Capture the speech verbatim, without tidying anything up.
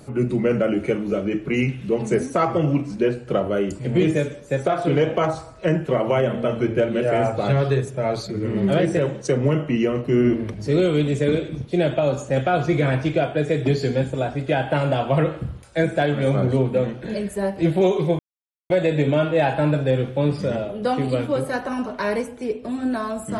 Le domaine dans lequel vous avez pris, donc mm-hmm. c'est ça qu'on vous laisse travailler. Et puis c'est, c'est ça, ce n'est pas un travail en tant que tel, mais c'est un stage. Genre de stage mm-hmm. ah ouais, c'est, c'est moins payant que. C'est vrai, oui, c'est vrai. Tu n'as pas, c'est pas aussi garanti qu'après ces deux semestres-là, si tu attends d'avoir un stage ou un boulot, donc exact. il faut, il faut faire des demandes et attendre des réponses. Euh, donc il faut s'attendre à rester un an sans